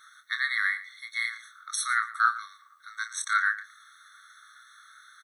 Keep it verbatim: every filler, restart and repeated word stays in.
At any rate, he gave a sort of gurgle and then stuttered.